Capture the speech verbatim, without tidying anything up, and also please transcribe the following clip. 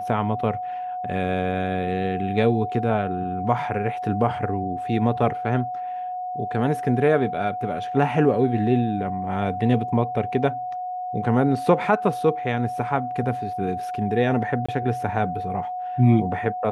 ساعة مطر. آه، الجو كده، البحر، ريحة البحر وفي مطر، فاهم؟ وكمان اسكندرية بيبقى بتبقى شكلها حلو قوي بالليل لما الدنيا بتمطر كده. وكمان الصبح، حتى الصبح يعني السحاب كده في في اسكندرية، انا بحب شكل السحاب بصراحة. امم وبحب